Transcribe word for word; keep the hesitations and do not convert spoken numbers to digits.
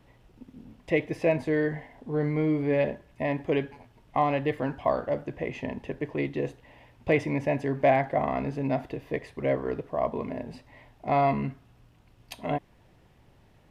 take the sensor, remove it, and put it on a different part of the patient. Typically just placing the sensor back on is enough to fix whatever the problem is. Um,